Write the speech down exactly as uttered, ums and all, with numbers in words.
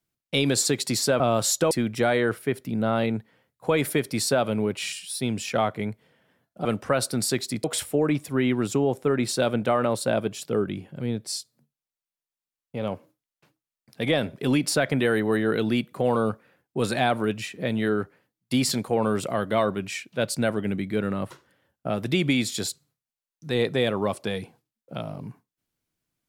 Amos sixty-seven, uh, Stowe to Jair fifty-nine, Quay fifty-seven, which seems shocking. Evan Preston sixty, Oaks forty-three, Razul thirty-seven, Darnell Savage thirty. I mean, it's, you know, again, elite secondary where your elite corner was average and your decent corners are garbage. That's never going to be good enough. Uh, the D Bs just, they they had a rough day. Um,